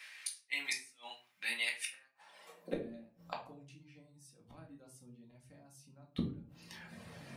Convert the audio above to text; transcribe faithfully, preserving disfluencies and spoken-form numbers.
emissão da N F E, é, a contingência, validação de N F E, assinatura.